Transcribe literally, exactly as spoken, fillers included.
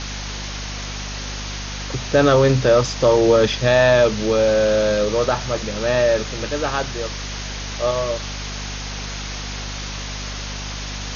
كنت انا وانت يا اسطى وشهاب و- والواد احمد جمال، كنا كذا حد يا اسطى. اه.